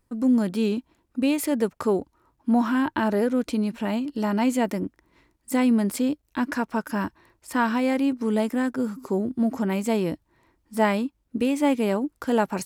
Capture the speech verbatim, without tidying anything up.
बुङो दि बे सोदोबखौ महा आरो रथीनिफ्राय लानाय जादों, जाय मोनसे आखा फाखा साहायारि बुलायग्रा गोहोखौ मुंख'नाय जायो, जाय बे जायगायाव खोला फारसे।